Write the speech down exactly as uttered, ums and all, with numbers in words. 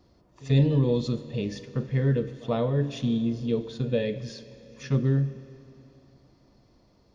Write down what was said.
Thin rolls of paste prepared of flour, cheese, yolks of eggs, sugar,